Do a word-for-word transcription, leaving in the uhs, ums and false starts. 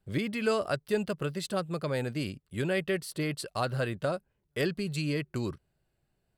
వీటిలో అత్యంత ప్రతిష్టాత్మకమైనది United states ఆధారిత ఎల్పిజిఎ టూర్.